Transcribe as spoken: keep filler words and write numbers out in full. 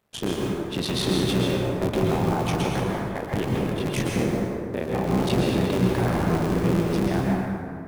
是，其实是其实我经常拿去改变的一些区别，对，我们一起来听听看，怎么样？